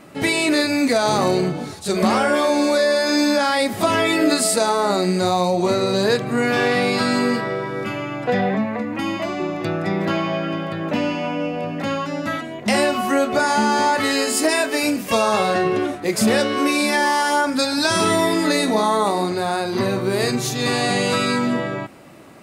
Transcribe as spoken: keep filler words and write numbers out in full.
Been and gone. Tomorrow will I find the sun, or will it rain? Everybody's having fun, except me, I'm the lonely one. I live in shame.